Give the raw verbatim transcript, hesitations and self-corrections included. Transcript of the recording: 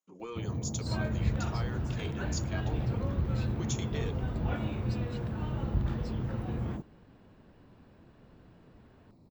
Williams to buy the entire Cadence catalog, which he did.